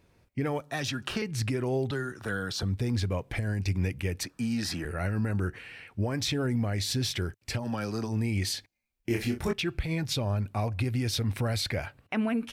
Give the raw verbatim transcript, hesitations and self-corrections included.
You know, as your kids get older, there are some things about parenting that gets easier. I remember once hearing my sister tell my little niece, if you put your pants on, I'll give you some Fresca. And when